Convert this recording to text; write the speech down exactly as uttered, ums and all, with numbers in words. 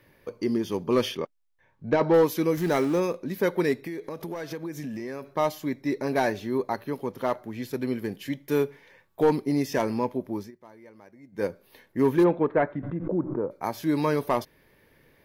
Emerson Blanche là. D'abord, selon le journal là, il fait connaître que l'entourage brésilien pas souhaité engager avec un contrat pour juste deux mille vingt-huit comme initialement proposé par Real Madrid. Ils voulaient un contrat qui pique coûte, assurément une façon